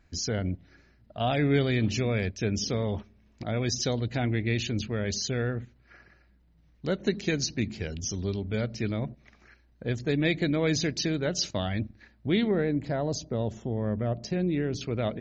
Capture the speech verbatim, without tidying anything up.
And I really enjoy it. And so I always tell the congregations where I serve, let the kids be kids a little bit, you know. If they make a noise or two, that's fine. We were in Kalispell for about ten years without